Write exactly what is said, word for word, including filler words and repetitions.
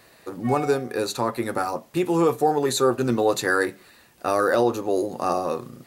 One of them is talking about people who have formerly served in the military are eligible uh,